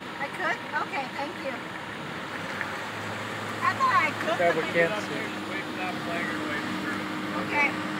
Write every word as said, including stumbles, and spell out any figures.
I could? Okay, thank you. I thought I could. That we can't see. Okay.